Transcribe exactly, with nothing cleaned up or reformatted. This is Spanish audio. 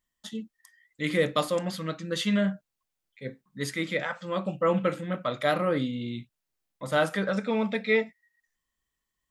Y dije, de paso vamos a una tienda china. Que es que dije, ah, pues me voy a comprar un perfume para el carro y... O sea, es que hace como un que